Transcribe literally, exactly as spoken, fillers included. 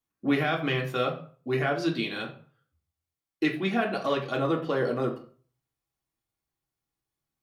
We have Mantha, we have Zadina. If we had, like, another player, another